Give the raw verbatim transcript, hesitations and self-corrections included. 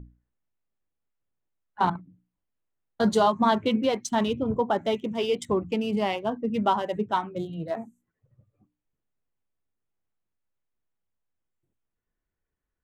हाँ, और job market भी अच्छा नहीं, तो उनको पता है कि भाई ये छोड़ के नहीं जाएगा क्योंकि बाहर अभी काम मिल नहीं रहा है।